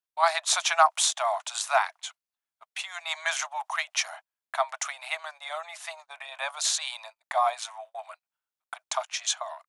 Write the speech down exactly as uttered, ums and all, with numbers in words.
Why had such an upstart as that, a puny, miserable creature, come between him and the only thing that he had ever seen in the guise of a woman who could touch his heart?